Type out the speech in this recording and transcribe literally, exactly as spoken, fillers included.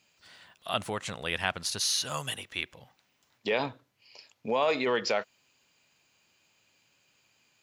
Unfortunately, it happens to so many people. Yeah. Well, you're exactly